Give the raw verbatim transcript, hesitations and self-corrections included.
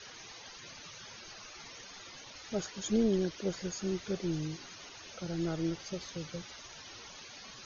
Осложнения после санторини коронарных сосудов.